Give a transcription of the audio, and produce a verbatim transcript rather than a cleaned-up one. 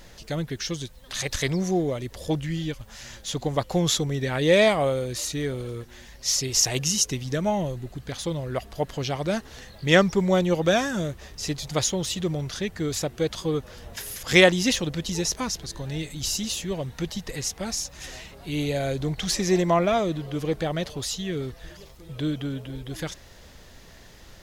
C'est quand même quelque chose de très très nouveau. Aller produire ce qu'on va consommer derrière, euh, c'est, euh, c'est, ça existe évidemment. Beaucoup de personnes ont leur propre jardin, mais un peu moins urbain. C'est une façon aussi de montrer que ça peut être réalisé sur de petits espaces, parce qu'on est ici sur un petit espace. Et euh, donc tous ces éléments-là euh, devraient permettre aussi euh, de, de, de, de faire